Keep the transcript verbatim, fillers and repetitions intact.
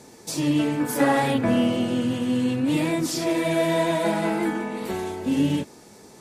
尽在你面前。